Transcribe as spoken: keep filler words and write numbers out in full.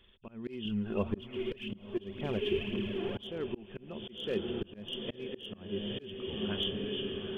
By reason of his professional physicality, Cerebral cannot be said to possess any decided physical assets.